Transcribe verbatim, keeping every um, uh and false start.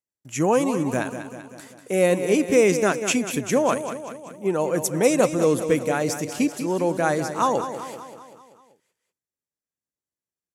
joining them. And A P A is not cheap to join. You know, it's made up of those big guys to keep the little guys out.